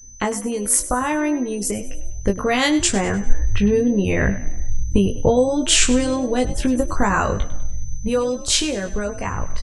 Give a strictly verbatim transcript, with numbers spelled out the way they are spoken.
As the inspiring music, the grand tramp, drew near, the old shrill went through the crowd, the old cheer broke out.